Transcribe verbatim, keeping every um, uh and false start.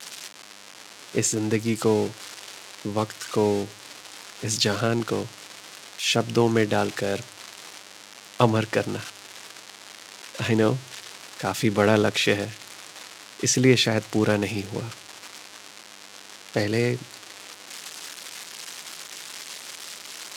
اس زندگی کو، وقت کو، اس جہان کو شبدوں میں ڈال کر امر کرنا۔ آئی نو کافی بڑا لکشیہ ہے، اس لیے شاید پورا نہیں ہوا۔ پہلے